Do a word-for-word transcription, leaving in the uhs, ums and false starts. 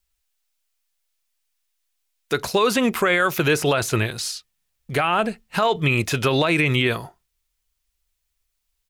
The closing prayer for this lesson is, God, help me to delight in you.